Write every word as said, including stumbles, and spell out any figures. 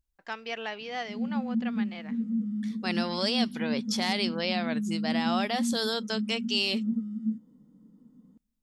a cambiar la vida de una u otra manera. Bueno, voy a aprovechar y voy a participar. Ahora solo toca que